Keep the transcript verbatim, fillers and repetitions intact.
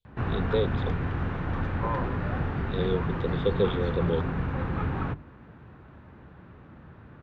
إنتاج صح؟ اه. أيوه كنت أنا فاكر رماد.